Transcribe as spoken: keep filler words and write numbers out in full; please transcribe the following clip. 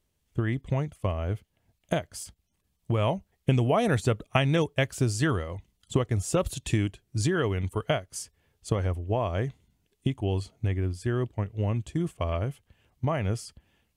three point five x. Well, in the y-intercept, I know x is zero, so I can substitute zero in for x. So I have y equals negative zero point one two five minus